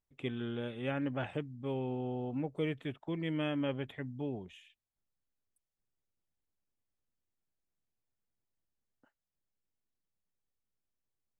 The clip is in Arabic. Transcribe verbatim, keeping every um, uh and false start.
ال- يعني بحبه. ممكن انت تكوني ما ما بتحبوش.